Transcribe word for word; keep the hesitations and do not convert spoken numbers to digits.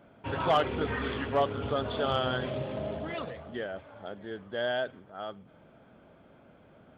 The Clark Sisters, You Brought the Sunshine. Really? Yeah, I did that. I